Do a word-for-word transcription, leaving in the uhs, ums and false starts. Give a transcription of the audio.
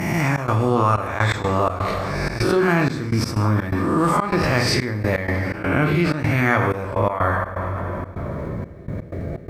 had a whole lot of actual luck. Still managed to meet some women who were fun to text here and there, and occasionally hang out with at a bar.